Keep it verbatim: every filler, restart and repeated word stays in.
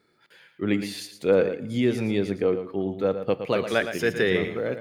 released uh, years and years ago called uh, Perplexity. Perplexity.